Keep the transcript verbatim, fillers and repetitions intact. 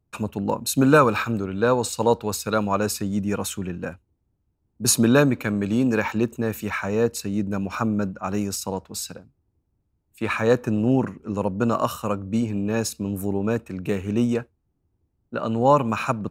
ورحمة الله. بسم الله والحمد لله والصلاة والسلام على سيدي رسول الله. بسم الله مكملين رحلتنا في حياة سيدنا محمد عليه الصلاة والسلام، في حياة النور اللي ربنا أخرج بيه الناس من ظلمات الجاهلية لأنوار محبة